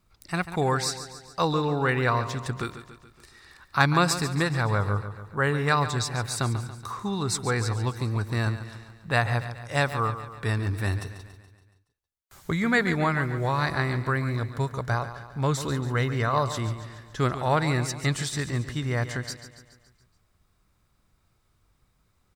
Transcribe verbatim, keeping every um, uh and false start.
and of course, a little radiology to boot. I must admit, however, radiologists have some of the coolest ways of looking within that have ever been invented. Well, you may be wondering why I am bringing a book about mostly radiology to an audience interested in pediatrics